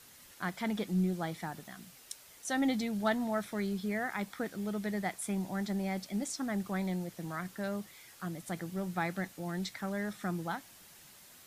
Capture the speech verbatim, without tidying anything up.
uh, kind of get new life out of them. So I'm going to do one more for you here. I put a little bit of that same orange on the edge, and this time I'm going in with the Morocco. Um, it's like a real vibrant orange color from Luck.